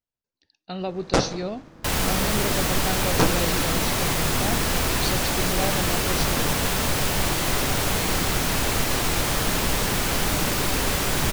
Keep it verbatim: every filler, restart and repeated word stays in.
En la votació, el membre que pertany al Col·legi de l'Escoltat s'abstindrà de no fer-se votar.